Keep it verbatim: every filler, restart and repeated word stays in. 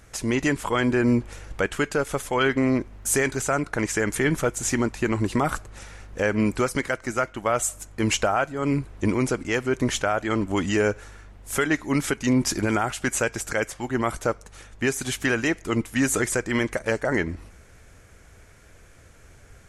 Medienfreundin bei Twitter verfolgen. Sehr interessant, kann ich sehr empfehlen, falls das jemand hier noch nicht macht. Ähm, du hast mir gerade gesagt, du warst im Stadion, in unserem ehrwürdigen Stadion, wo ihr völlig unverdient in der Nachspielzeit das drei zwei gemacht habt. Wie hast du das Spiel erlebt und wie ist es euch seitdem ergangen?